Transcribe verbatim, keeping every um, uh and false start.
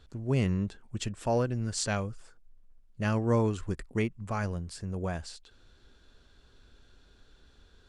The wind, which had fallen in the south, now rose with great violence in the west.